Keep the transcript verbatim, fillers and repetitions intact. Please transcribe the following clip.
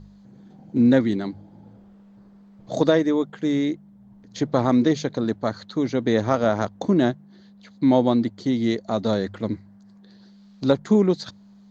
نه وینم. خدای دې وکړي چې په همدې شکل د پښتو ژبې هغه حقونه چې په ما باندې کېږي ادا یې کړم. له ټولو څخه